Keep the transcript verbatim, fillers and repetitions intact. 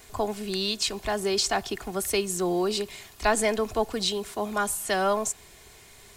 convite, um prazer estar aqui com vocês hoje, trazendo um pouco de informação.